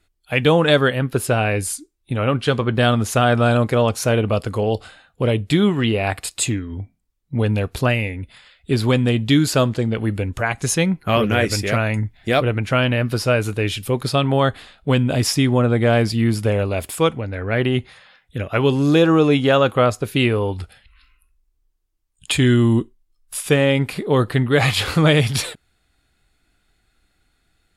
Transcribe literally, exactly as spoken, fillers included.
I don't ever emphasize, you know, I don't jump up and down on the sideline. I don't get all excited about the goal. What I do react to when they're playing is when they do something that we've been practicing. Oh, nice. I've been yep. trying, yep. But I've been trying to emphasize that they should focus on more. When I see one of the guys use their left foot when they're righty, you know, I will literally yell across the field to thank or congratulate